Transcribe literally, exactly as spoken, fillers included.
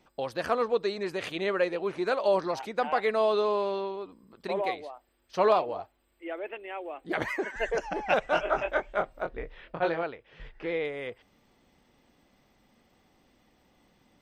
¿Os dejan los botellines de ginebra y de whisky y tal, o os los quitan para que no do... trinquéis? Solo agua. Solo agua. Y a veces ni agua. A vale, vale, vale. Que...